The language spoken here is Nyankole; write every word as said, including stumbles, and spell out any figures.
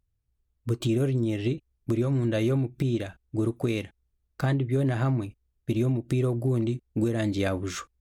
butaire orunyiriri buri omunda y'omupiira gurikwera kandi byona hamwe biri omu mupiira ogundi gw'erangi ya bujwa.